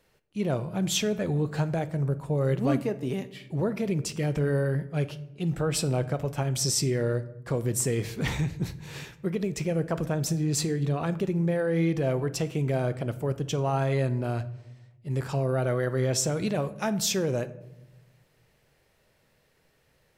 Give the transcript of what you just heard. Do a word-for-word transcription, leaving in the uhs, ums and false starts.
you know, I'm sure that we'll come back and record. We'll like, get the itch. We're getting together like in person a couple times this year, COVID safe. We're getting together a couple times this year. You know, I'm getting married. Uh, we're taking a kind of fourth of July in, uh, in the Colorado area. So, you know, I'm sure that